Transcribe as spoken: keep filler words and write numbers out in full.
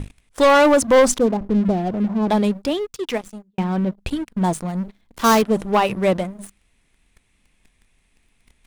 Flora was bolstered up in bed and had on a dainty dressing gown of pink muslin tied with white ribbons.